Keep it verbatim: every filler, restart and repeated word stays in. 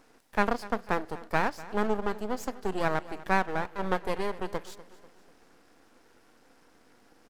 Cal respectar, en tot cas, la normativa sectorial aplicable en matèria de protecció